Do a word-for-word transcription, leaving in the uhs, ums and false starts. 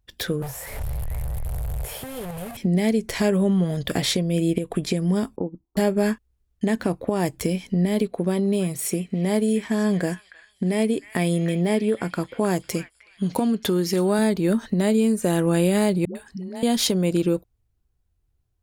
Obutuuzi nari tihariho muntu ashemereire kugemwa obutaba n'akakwate nari kuba n'ensi nari ihanga nari aine naryo akakwate nk'omutuuze waaryo nari enzarwa yaaryo nari ashemereire